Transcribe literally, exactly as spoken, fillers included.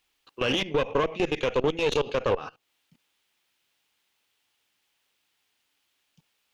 La llengua pròpia de Catalunya és el català.